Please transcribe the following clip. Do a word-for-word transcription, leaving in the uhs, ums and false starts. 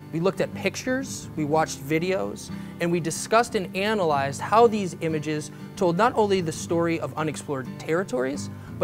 We looked at pictures, we watched videos, and we discussed and analyzed how these images told not only the story of unexplored territories,